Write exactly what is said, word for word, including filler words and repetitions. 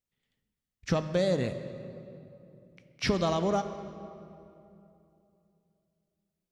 c'ho a bere, c'ho da lavorare